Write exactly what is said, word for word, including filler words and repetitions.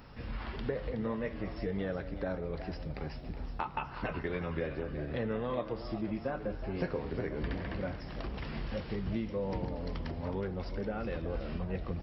Beh, non è che sia mia la chitarra, l'ho chiesto in prestito. Ah, ah, perché lei non viaggia? E eh, non ho la possibilità perché... D'accordo, prego. Grazie. Perché vivo, lavoro in ospedale, allora non mi è consentito.